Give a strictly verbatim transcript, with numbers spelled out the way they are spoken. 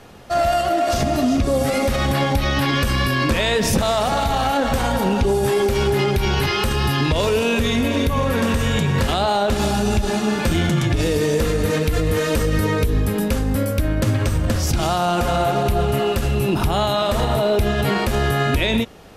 내 사랑도 멀리 멀리 가는 길에 사랑하는 내